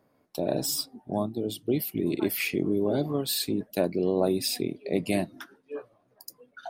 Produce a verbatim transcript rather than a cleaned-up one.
Tess wonders briefly if she will ever see Ted Lacey again.